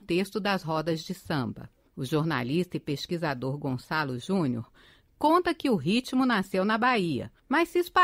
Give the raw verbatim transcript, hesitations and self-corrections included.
texto das rodas de samba. O jornalista e pesquisador Gonçalo Júnior conta que o ritmo nasceu na Bahia, mas se espalhou